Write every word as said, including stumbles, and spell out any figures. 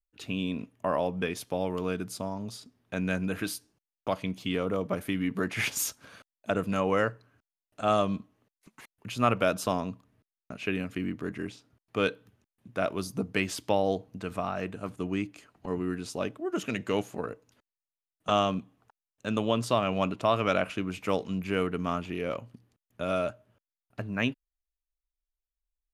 thirteen are all baseball related songs, and then there's fucking Kyoto by Phoebe Bridgers out of nowhere, um, which is not a bad song. Not shitty on Phoebe Bridgers, but that was the baseball divide of the week, where we were just like, we're just gonna go for it. Um, and the one song I wanted to talk about actually was Joltin' Joe DiMaggio, uh, a nineteen